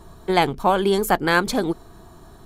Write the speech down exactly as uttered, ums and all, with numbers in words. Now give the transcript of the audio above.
แหล่งเพาะเลี้ยงสัตว์น้ำเชิง